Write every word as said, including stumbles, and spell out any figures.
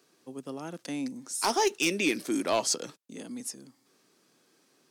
with a lot of things. I like Indian food also. Yeah, me too.